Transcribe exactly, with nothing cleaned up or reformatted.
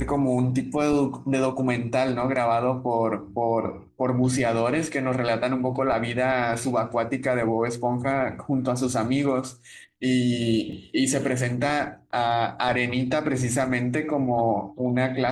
como un tipo de, doc- de documental, ¿no? Grabado por, por, por buceadores que nos relatan un poco la vida subacuática de Bob Esponja junto a sus amigos. Y, y se presenta a Arenita precisamente como una clase